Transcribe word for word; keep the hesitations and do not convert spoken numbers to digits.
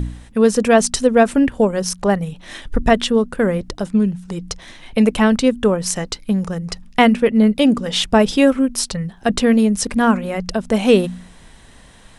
It was addressed to the Reverend Horace Glennie, perpetual curate of Moonfleet, in the county of Dorset, England, and written in English by Hugh Rootston, attorney in signariat of The Hague.